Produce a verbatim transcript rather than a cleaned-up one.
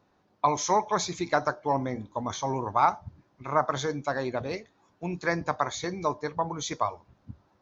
El sòl classificat actualment com a sòl urbà representa gairebé un trenta per cent del terme municipal.